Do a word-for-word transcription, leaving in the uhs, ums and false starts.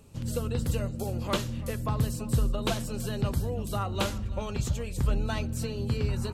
So this dirt won't hurt if I listen to the lessons and the rules I learned on these streets for nineteen years.